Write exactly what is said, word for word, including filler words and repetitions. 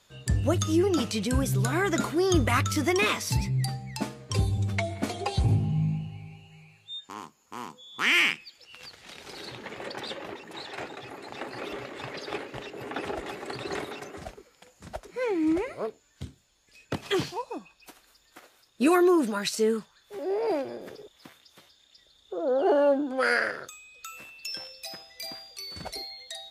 What you need to do is lure the queen back to the nest. Hmm. Oh. Your move, Marsu.